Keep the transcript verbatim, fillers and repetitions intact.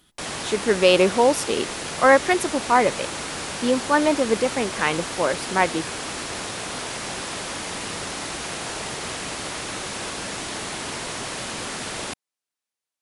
should pervade a whole state, or a principal part of it. The employment of a different kind of force might be